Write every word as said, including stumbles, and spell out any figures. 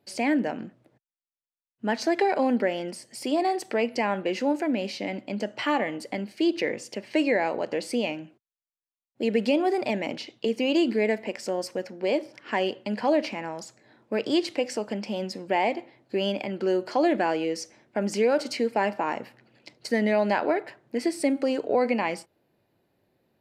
understand them. Much like our own brains, C N Ns break down visual information into patterns and features to figure out what they're seeing. We begin with an image, a three D grid of pixels with width, height, and color channels, where each pixel contains red, green, and blue color values from zero to two fifty-five. To the neural network, this is simply organized